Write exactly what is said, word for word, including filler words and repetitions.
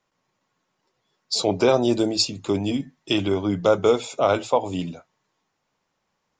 Son dernier domicile connu est le rue Babeuf à Alfortville.